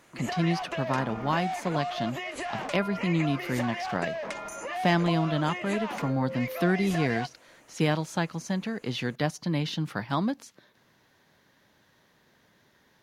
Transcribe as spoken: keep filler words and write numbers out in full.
continues to provide a wide selection of everything you need for your next ride. Family owned and operated for more than thirty years, Seattle Cycle Center is your destination for helmets,